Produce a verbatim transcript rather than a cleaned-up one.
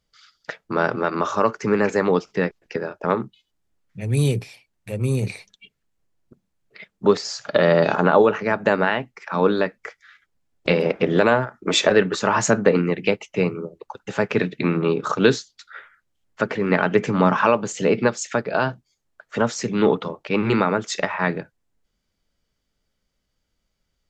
ما ما, ما خرجت منها زي ما قلت لك كده. تمام. جميل. جميل. بص، آه انا اول حاجه هبدا معاك هقول لك، آه اللي انا مش قادر بصراحه اصدق اني رجعت تاني. يعني كنت فاكر اني خلصت، فاكر اني عديت المرحله، بس لقيت نفسي فجاه في نفس النقطه كاني ما عملتش اي حاجه.